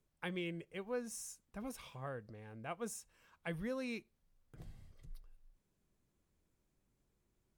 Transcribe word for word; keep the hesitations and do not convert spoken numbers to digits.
I mean, it was, that was hard, man. That was, I really,